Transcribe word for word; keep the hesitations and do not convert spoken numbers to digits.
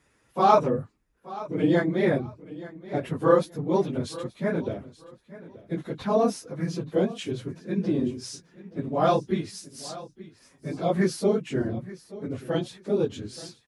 father, when a young man had traversed the wilderness to Canada, and could tell us of his adventures with Indians and wild beasts, and of his sojourn in the French villages